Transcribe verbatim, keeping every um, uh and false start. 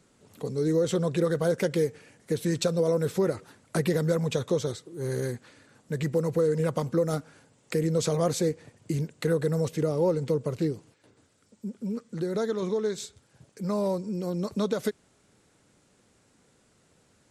Cuando digo eso no quiero que parezca que, que estoy echando balones fuera. Hay que cambiar muchas cosas. Eh, un equipo no puede venir a Pamplona queriendo salvarse y creo que no hemos tirado a gol en todo el partido. De verdad que los goles no, no, no, no te afectan.